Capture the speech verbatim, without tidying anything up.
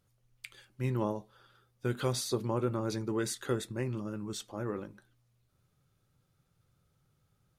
Meanwhile, the costs of modernizing the West Coast Main Line were spiraling.